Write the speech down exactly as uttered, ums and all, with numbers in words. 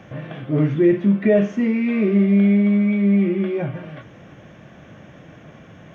Je vais tout casser.